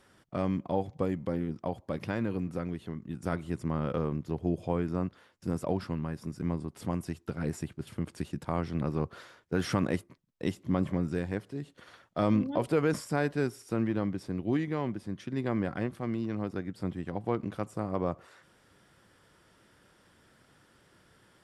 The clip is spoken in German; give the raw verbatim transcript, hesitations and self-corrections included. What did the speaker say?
Ähm, auch bei, bei, auch bei kleineren, sagen wir, sage ich jetzt mal, ähm, so Hochhäusern, sind das auch schon meistens immer so zwanzig, dreißig bis fünfzig Etagen. Also das ist schon echt, echt manchmal sehr heftig. Ähm, auf der Westseite ist es dann wieder ein bisschen ruhiger, ein bisschen chilliger. Mehr Einfamilienhäuser gibt es natürlich auch Wolkenkratzer, aber